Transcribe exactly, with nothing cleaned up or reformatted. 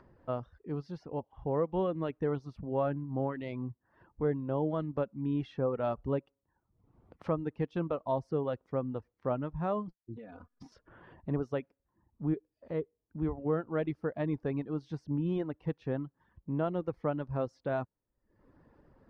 Uh, it was just ho- horrible. And like there was this one morning where no one but me showed up, like from the kitchen, but also like from the front of house. Yeah. And it was like we it, we weren't ready for anything, and it was just me in the kitchen, none of the front of house staff.